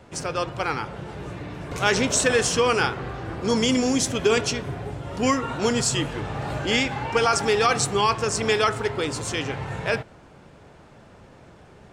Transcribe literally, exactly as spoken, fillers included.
Estadual do Paraná. A gente seleciona no mínimo um estudante por município e pelas melhores notas e melhor frequência, ou seja, é